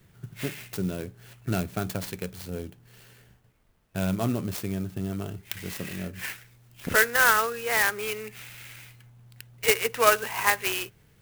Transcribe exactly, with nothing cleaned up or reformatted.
So no, no, fantastic episode. Um, I'm not missing anything, am I? Is there something I've... For now, yeah, I mean, it, it was heavy